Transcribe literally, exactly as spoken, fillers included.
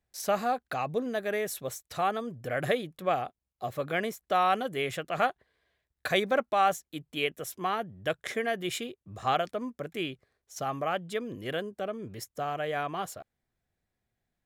सः काबुल्नगरे स्वस्थानं द्रढयित्वा अफगानिस्तानदेशतः खैबर्पास् इत्येतस्मात् दक्षिणदिशि भारतं प्रति साम्राज्यं निरन्तरं विस्तारयामास।